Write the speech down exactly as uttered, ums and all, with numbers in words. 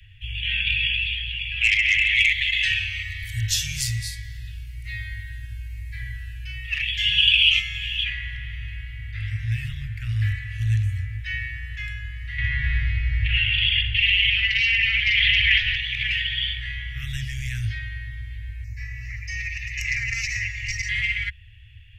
For Jesus. The Lamb of God. Hallelujah. Hallelujah.